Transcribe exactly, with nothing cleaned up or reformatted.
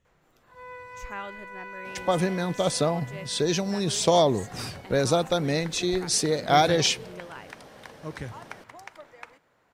Pavimentação, seja um unisolo, para exatamente ser áreas